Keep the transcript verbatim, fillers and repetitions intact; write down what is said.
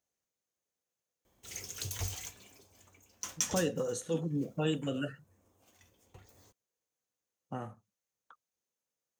مقايضة، أسلوب المقايضة اللي إحنا- آه